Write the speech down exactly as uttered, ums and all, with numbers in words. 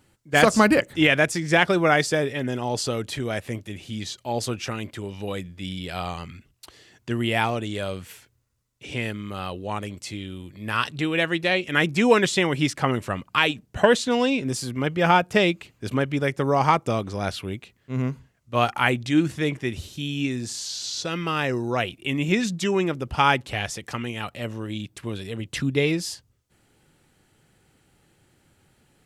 That's, suck my dick. Yeah, that's exactly what I said. And then also, too, I think that he's also trying to avoid the um, the reality of him uh, wanting to not do it every day. And I do understand where he's coming from. I personally, and this is might be a hot take, this might be like the raw hot dogs last week, mm-hmm. but I do think that he is semi-right. In his doing of the podcast, it coming out every, what was it, every two days?